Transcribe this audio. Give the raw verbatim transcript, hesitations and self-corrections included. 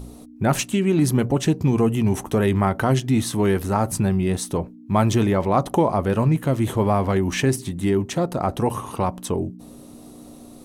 Navštívili sme početnú rodinu, v ktorej má každý svoje vzácne miesto. Manželia Vladko a Veronika vychovávajú šesť dievčat a troch chlapcov.